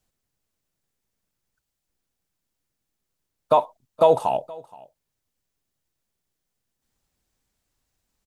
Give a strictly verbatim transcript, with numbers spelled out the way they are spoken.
高高考，